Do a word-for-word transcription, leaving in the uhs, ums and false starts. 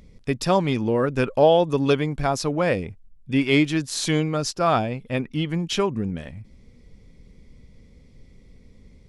They tell me, Lord, that all the living pass away. The aged soon must die, and even children may.